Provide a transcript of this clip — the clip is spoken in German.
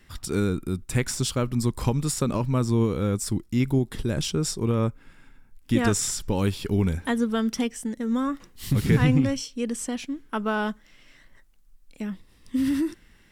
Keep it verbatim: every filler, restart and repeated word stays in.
äh, Texte schreibt und so, kommt es dann auch mal so äh, zu Ego-Clashes oder geht ja. das bei euch ohne? Also beim Texten immer, okay. eigentlich, jede Session, aber ja.